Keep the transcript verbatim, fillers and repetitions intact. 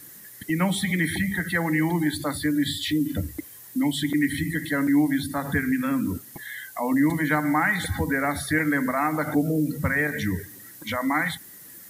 E não significa que a Uniuv está sendo extinta, não significa que a Uniuv está terminando. A Uniuv jamais poderá ser lembrada como um prédio, jamais